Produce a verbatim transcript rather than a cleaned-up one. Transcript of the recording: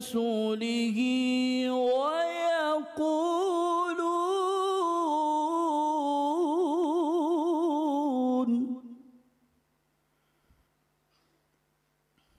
ورسوله ويقولون